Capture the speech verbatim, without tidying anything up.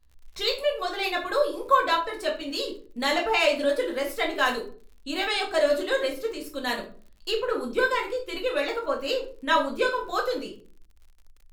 Treatment మొదలైనప్పుడు ఇంకో doctor చెప్పింది నలభై ఐదు రోజులు రెస్ట్ అని కాదు, ఇరవై ఒక్క రోజులు రెస్ట్ తీసుకున్నాను. ఇప్పుడు ఉద్యోగానికి తిరిగి వెళ్ళకపోతే నా ఉద్యోగం పోతుంది.